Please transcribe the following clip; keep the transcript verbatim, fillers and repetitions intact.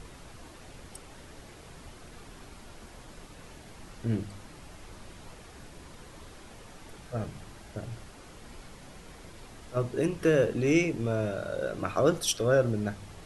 إمم. فاهمك، فاهمك. طَب أنت ليه ما ما حاولتش تغيّر منّها؟